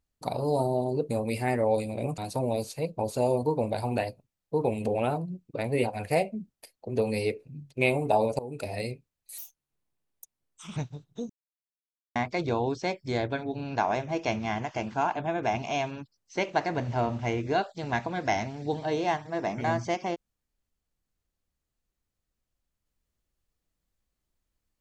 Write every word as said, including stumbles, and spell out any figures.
cỡ uh, lớp mười mười hai rồi mà bạn bạn xong rồi xét hồ sơ cuối cùng bạn không đạt, cuối cùng buồn lắm, bạn phải đi học ngành khác, cũng tội nghiệp, nghe cũng tội thôi cũng kệ. À, cái vụ xét về bên quân đội em thấy càng ngày nó càng khó. Em thấy mấy bạn em xét ba cái bình thường thì gớt, nhưng mà có mấy bạn quân y á anh, mấy bạn đó Ừ. xét thấy